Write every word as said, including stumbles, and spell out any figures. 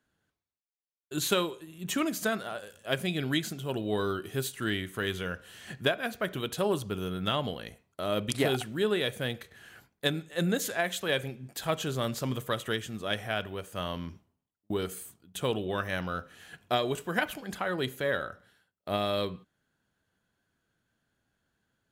So, to an extent, I I think in recent Total War history, Fraser, that aspect of Attila has been an anomaly. Uh, because yeah. really, I think, and and this actually, I think, touches on some of the frustrations I had with um with Total Warhammer, uh, which perhaps weren't entirely fair. Uh,